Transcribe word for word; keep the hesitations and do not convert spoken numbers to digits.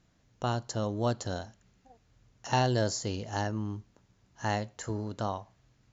Butterwater, Alice and I two道